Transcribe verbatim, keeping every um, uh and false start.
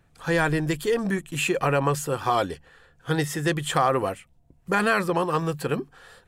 hayalindeki en büyük işi araması hali. Hani size bir çağrı var. Ben her zaman anlatırım.